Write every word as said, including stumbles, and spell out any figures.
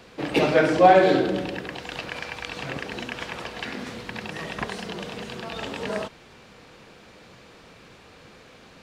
Показать слайды.